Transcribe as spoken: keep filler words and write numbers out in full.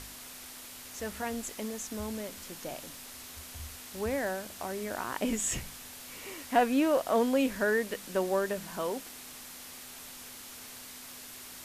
So friends, in this moment today, where are your eyes? Have you only heard the word of hope?